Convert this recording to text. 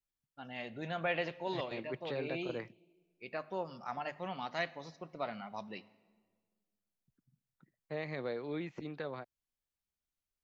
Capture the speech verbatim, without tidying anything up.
মানে দুই নাম্বার এটা যে করলো, হ্যাঁ, এটা তো বিট্রায়ালটা এই করে। এটা তো আমার এখনো মাথায় প্রসেস করতে পারে না ভাবলেই। হ্যাঁ হ্যাঁ ভাই, ওই সিনটা